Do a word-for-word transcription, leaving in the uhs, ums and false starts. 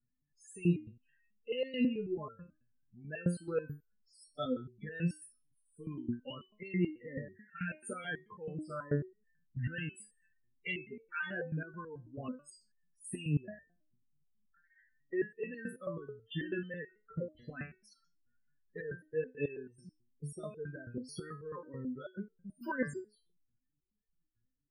C. Anyone mess with a guest food on any end, hot side, cold side, drinks, anything. I have never once seen that. If it is a legitimate complaint, if it is something that the server or the, for instance,